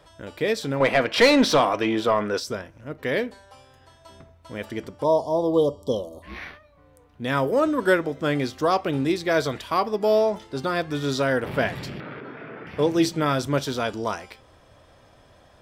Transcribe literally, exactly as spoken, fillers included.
Okay, so now we have a chainsaw to use on this thing. Okay. We have to get the ball all the way up there. Now, one regrettable thing is dropping these guys on top of the ball does not have the desired effect. Well, at least not as much as I'd like.